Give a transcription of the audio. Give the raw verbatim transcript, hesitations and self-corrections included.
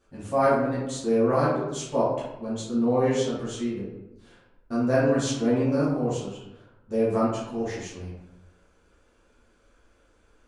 In five minutes they arrived at the spot whence the noise had proceeded, and then, restraining their horses, they advanced cautiously.